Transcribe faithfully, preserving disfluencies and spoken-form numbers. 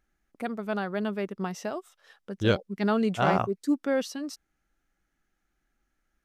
camper van I renovated myself, but uh, Yeah. we can only drive Ah, with two persons.